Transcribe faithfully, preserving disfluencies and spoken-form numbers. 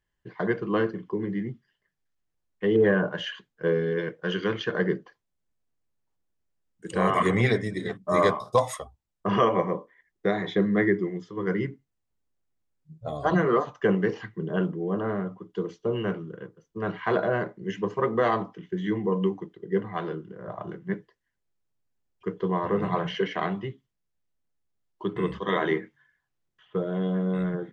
الحاجات اللايت الكوميدي دي هي أش... آه، اشغال شقه جدا اه دي بتاع. جميله، دي دي جت دي جت اه تحفه. اه بتاع هشام ماجد ومصطفى غريب. فعلا اه الواحد كان بيضحك من قلبه، وانا كنت بستنى ال... بستنى الحلقه، مش بتفرج بقى على التلفزيون برضو، كنت بجيبها على ال... على النت، كنت بعرضها على مم. الشاشه عندي، كنت مم. بتفرج عليها. ف مم.